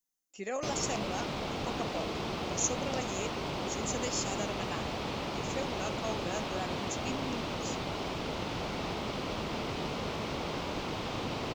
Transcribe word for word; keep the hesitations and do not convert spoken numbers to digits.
Tireu la sèmola a poc a poc per sobre la llet sense deixar de remenar i feu-la coure durant uns vint minuts.